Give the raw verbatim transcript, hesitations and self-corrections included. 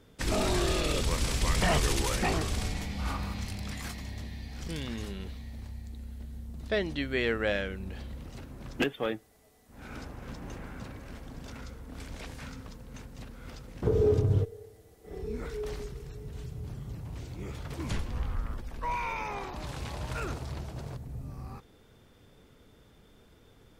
find another way. Hmm. Find your way around. This way.